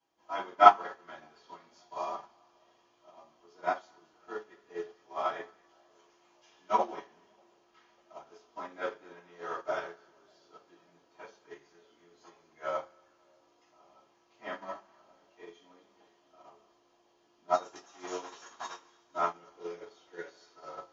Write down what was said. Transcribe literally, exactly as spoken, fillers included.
I would not recommend the swing spa. Um, it was an absolutely perfect day to fly. No wind. Uh, this plane never did any aerobatics. It was uh, in test phases using uh, uh, camera uh, occasionally. Um, not a big deal. Not enough of stress. Uh,